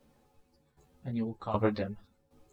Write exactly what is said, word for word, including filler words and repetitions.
and you will cover them.